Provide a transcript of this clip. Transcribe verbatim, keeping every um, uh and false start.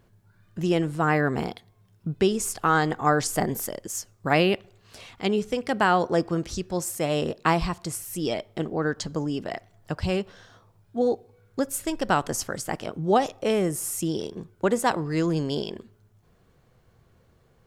the environment based on our senses, right? And you think about like when people say, I have to see it in order to believe it, okay? Well, let's think about this for a second. What is seeing? What does that really mean?